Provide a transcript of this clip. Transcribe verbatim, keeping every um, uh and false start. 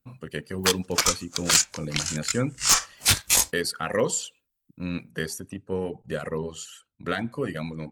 porque hay que jugar un poco así como con la imaginación. Es arroz, de este tipo de arroz blanco, digamos, no,